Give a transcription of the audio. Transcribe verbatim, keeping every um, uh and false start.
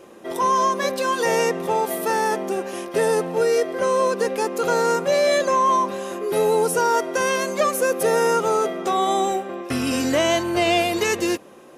Promettions les prophètes, depuis plus de quatre mille ans, nous attendions cet heure.